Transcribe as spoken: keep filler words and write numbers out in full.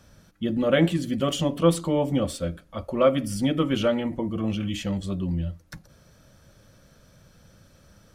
Jednoręki z widoczną troską o wniosek, a kulawiec z niedowierzaniem pogrążyli się w zadumie.